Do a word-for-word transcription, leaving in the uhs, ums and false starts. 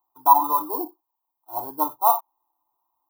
download the uh, result of